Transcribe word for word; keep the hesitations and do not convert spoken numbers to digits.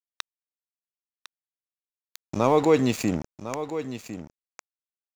новогодний фильм новогодний фильм